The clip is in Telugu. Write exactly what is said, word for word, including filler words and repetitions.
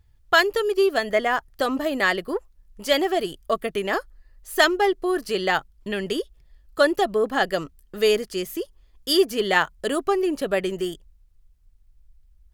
పంతొమ్మిది వందల తొంభై నాలుగు జనవరి ఒకటిన సంబల్పూర్ జిల్లా నుండి కొంత భూభాగం వేరు చేసి ఈ జిల్లా రూపొందించబడింది.